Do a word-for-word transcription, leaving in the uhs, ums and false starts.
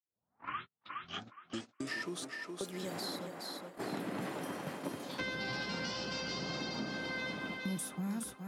Chose, chose, produit un son. Bonsoir. Bonsoir.